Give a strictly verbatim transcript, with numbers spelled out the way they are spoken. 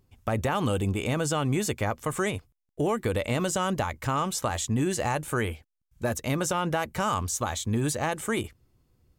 by downloading the Amazon Music app for free or go to amazon.com slash news ad free. That's amazon.com slash news ad free.